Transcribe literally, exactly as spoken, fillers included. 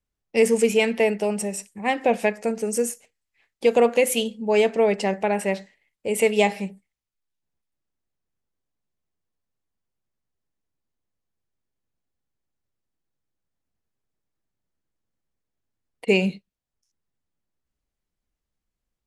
Es suficiente entonces. Ay, perfecto. Entonces, yo creo que sí, voy a aprovechar para hacer ese viaje. Sí.